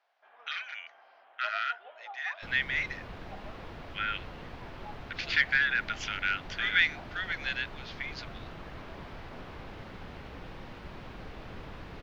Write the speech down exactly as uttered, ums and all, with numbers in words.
Oh, uh, they did, and they made it. Well, let's check that episode out, too. Proving, proving that it was feasible.